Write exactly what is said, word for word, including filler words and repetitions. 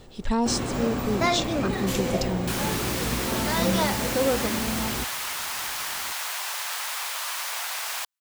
He passed through a breach and entered the town.